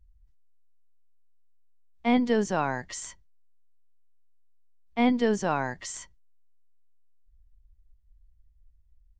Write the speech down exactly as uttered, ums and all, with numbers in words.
Endosarx. Endosarx.